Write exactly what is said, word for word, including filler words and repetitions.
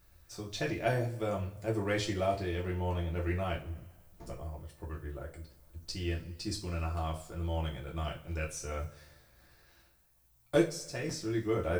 So Teddy, I have um, I have a reishi latte every morning and every night. I don't know how much, probably like a tea and a teaspoon and a half in the morning and at night, and that's uh, it tastes really good. I